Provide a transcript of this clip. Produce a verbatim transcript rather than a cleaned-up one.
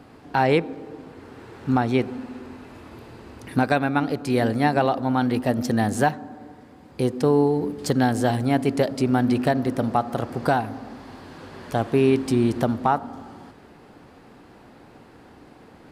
aib mayit. Maka memang idealnya kalau memandikan jenazah itu jenazahnya tidak dimandikan di tempat terbuka, tapi di tempat